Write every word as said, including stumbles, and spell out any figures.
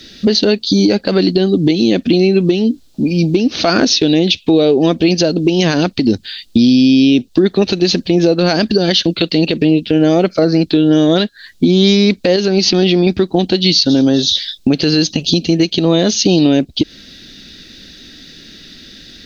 pessoa que acaba lidando bem, aprendendo bem e bem fácil, né? Tipo, um aprendizado bem rápido. E por conta desse aprendizado rápido, acham que eu tenho que aprender tudo na hora, fazem tudo na hora e pesam em cima de mim por conta disso, né? Mas muitas vezes tem que entender que não é assim, não é porque